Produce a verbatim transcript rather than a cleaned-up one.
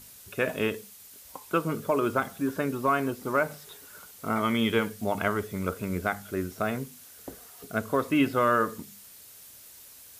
kit. It doesn't follow exactly the same design as the rest. Um, I mean, you don't want everything looking exactly the same. And of course these are